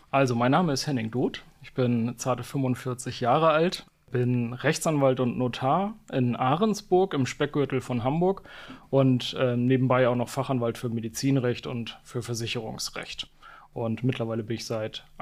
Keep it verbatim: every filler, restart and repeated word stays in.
Also, mein Name ist Henning Doth. Ich bin zarte fünfundvierzig Jahre alt, bin Rechtsanwalt und Notar in Ahrensburg im Speckgürtel von Hamburg und äh, nebenbei auch noch Fachanwalt für Medizinrecht und für Versicherungsrecht. Und mittlerweile bin ich seit